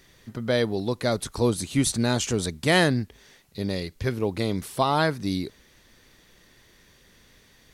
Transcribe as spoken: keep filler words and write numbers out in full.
Tampa Bay will look out to close the Houston Astros again in a pivotal Game five. The